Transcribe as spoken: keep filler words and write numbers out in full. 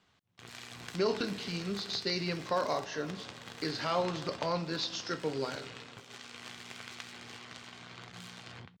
Milton Keynes Stadium Car Auctions is housed on this strip of land.